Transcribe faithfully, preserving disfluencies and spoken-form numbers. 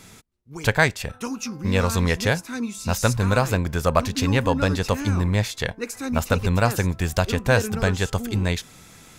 Czekajcie, nie rozumiecie? Następnym razem, gdy zobaczycie niebo, będzie to w innym mieście. Następnym razem, gdy zdacie test, będzie to w innej